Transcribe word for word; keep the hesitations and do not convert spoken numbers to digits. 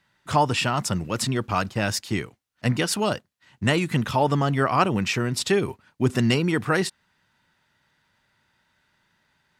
Call the shots on what's in your podcast queue. And guess what? Now you can call them on your auto insurance too with the Name Your Price.